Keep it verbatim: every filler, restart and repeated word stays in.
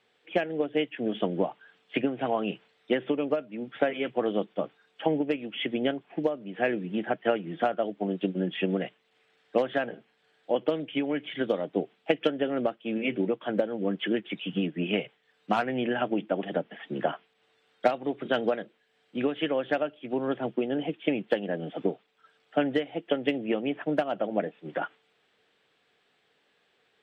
피하는 것의 중요성과 지금 상황이 옛 소련과 미국 사이에 벌어졌던 천구백육십이 년 쿠바 미사일 위기 사태와 유사하다고 보는지 묻는 질문에 러시아는 어떤 비용을 치르더라도 핵전쟁을 막기 위해 노력한다는 원칙을 지키기 위해 많은 일을 하고 있다고 대답했습니다. 라브로프 장관은 이것이 러시아가 기본으로 삼고 있는 핵심 입장이라면서도 현재 핵전쟁 위험이 상당하다고 말했습니다.